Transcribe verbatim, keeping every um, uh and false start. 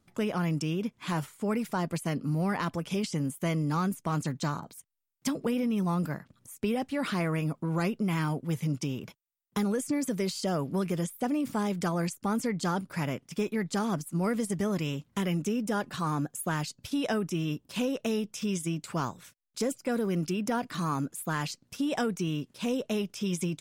on Indeed have forty-five percent more applications than non-sponsored jobs. Don't wait any longer. Speed up your hiring right now with Indeed. And listeners of this show will get a seventy-five dollars sponsored job credit to get your jobs more visibility at Indeed.com slash P-O-D-K-A-T-Z 12. Just go to Indeed.com slash P-O-D-K-A-T-Z